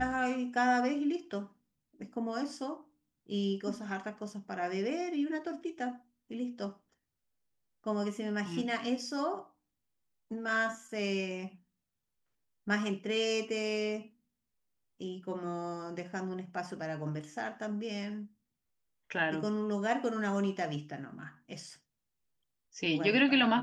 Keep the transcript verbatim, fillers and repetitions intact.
hay cada vez y listo. Es como eso, y cosas, hartas cosas para beber y una tortita, y listo. Como que se me imagina eso más, eh, más entrete y como dejando un espacio para conversar también. Claro. Y con un lugar con una bonita vista nomás, eso. Sí, bueno, yo creo que lo más